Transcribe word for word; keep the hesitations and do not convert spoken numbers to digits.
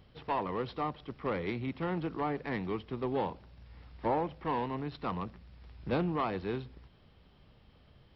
His follower stops to pray, he turns at right angles to the walk, falls prone on his stomach, then rises